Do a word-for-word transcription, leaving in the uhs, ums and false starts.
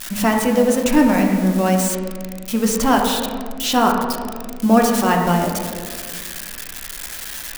I fancied there was a tremor in her voice. He was touched, shocked, mortified by it.